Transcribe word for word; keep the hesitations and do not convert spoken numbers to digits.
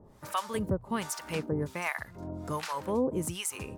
fumbling for coins to pay for your fare. Go mobile is easy.